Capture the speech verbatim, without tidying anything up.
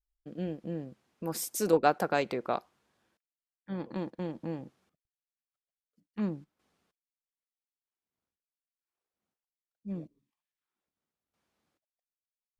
うんうん。もう湿度が高いというか。うんうんうんうん。うんうん